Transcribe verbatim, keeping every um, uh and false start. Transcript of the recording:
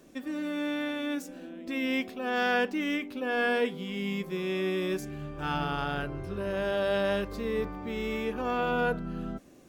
this, declare, declare ye this, and let it be heard.